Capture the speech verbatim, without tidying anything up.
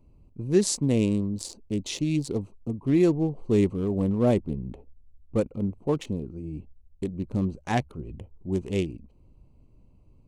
This names a cheese of agreeable flavor when ripened, but unfortunately it becomes acrid with age.